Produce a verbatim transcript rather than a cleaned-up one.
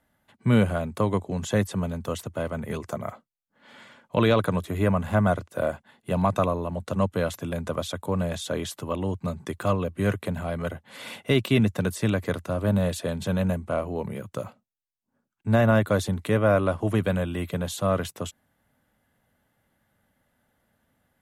myöhään toukokuun seitsemännentoista päivän iltana. Oli alkanut jo hieman hämärtää ja matalalla, mutta nopeasti lentävässä koneessa istuva luutnantti Kalle Björkenheimer ei kiinnittänyt sillä kertaa veneeseen sen enempää huomiota. Näin aikaisin keväällä huviveneliikenne saaristossa